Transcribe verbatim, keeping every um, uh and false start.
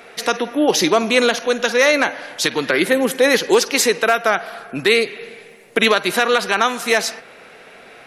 statu quo, si van bien las cuentas de AENA. ¿Se contradicen ustedes? ¿O es que se trata de privatizar las ganancias